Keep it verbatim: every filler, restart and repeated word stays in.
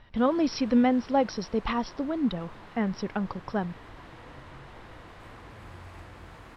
"I can only see the men's legs as they pass the window," answered Uncle Clem.